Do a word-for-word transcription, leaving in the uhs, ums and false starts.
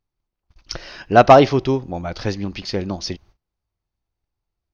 L'appareil photo, bon bah treize millions de pixels, non, c'est